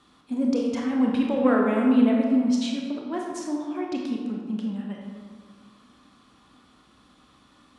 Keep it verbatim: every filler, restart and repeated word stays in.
In the daytime, when people were around me and everything was cheerful, it wasn't so hard to keep from thinking of it.